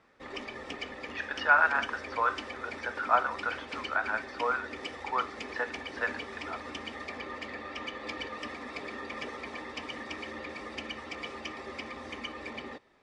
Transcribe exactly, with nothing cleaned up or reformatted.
Die Spezialeinheit des Zolls wird Zentrale Unterstützungseinheit Zoll, kurz Z U Z, genannt.